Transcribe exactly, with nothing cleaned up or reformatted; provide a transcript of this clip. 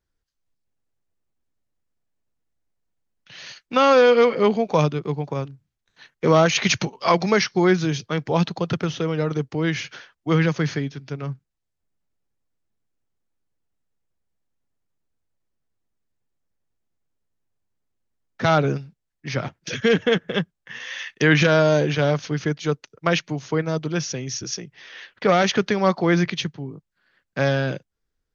Não, eu, eu, eu concordo, eu concordo. Eu acho que, tipo, algumas coisas, não importa o quanto a pessoa é melhor depois, o erro já foi feito, entendeu? Cara, já. Eu já, já fui feito de outra... Mas, tipo, foi na adolescência, assim. Porque eu acho que eu tenho uma coisa que, tipo, é,